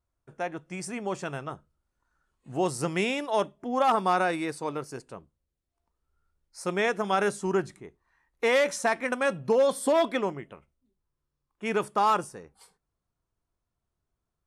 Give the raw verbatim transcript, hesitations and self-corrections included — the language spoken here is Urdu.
ہے جو تیسری موشن ہے نا وہ زمین اور پورا ہمارا یہ سولر سسٹم سمیت ہمارے سورج کے ایک سیکنڈ میں دو سو کلومیٹر کی رفتار سے